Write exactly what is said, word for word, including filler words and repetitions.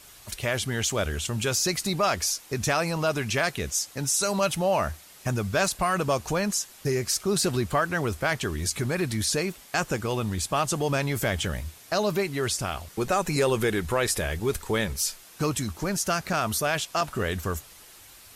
Cashmere sweaters from just sixty bucks, Italian leather jackets, and so much more. And the best part about Quince, they exclusively partner with factories committed to safe, ethical, and responsible manufacturing. Elevate your style without the elevated price tag with Quince. Go to quince.com slash upgrade for